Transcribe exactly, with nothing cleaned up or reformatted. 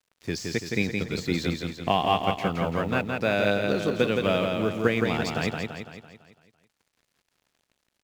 his sixteenth of the season uh, off a turnover, and that uh, there's a bit of a refrain last night.